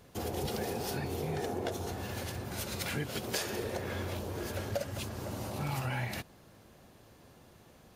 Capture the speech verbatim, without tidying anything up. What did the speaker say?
Where is it here? Crypt. Alright.